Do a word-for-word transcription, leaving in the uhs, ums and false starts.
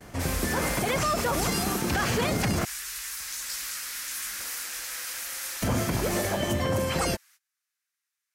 テレポート合戦。